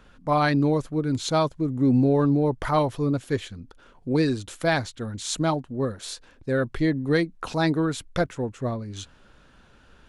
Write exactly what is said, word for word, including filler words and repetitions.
By northward and southward grew more and more powerful and efficient, whizzed faster and smelt worse. There appeared great clangorous petrol trolleys.